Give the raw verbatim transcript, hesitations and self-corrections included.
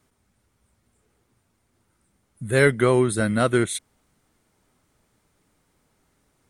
There goes another